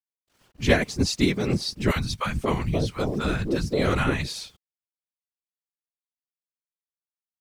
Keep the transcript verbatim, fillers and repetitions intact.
Jackson Stevens joins us by phone. He's with uh, Disney on Ice.